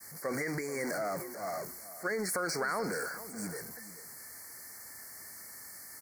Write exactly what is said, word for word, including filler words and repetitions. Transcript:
from him being a, a fringe first rounder, even.